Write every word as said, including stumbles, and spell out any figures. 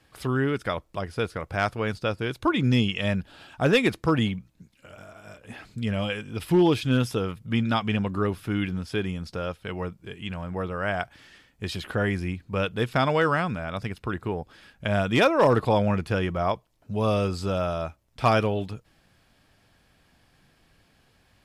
through. It's got, a, like I said, it's got a pathway and stuff through. It's pretty neat, and I think it's pretty, uh, you know, the foolishness of being not being able to grow food in the city and stuff, where you know, and where they're at. It's just crazy, but they found a way around that. I think it's pretty cool. Uh, the other article I wanted to tell you about was uh, titled